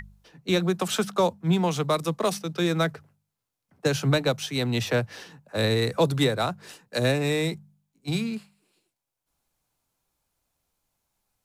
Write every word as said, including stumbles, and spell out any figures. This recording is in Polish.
I jakby to wszystko, mimo że bardzo proste, to jednak też mega przyjemnie się e, odbiera. E, I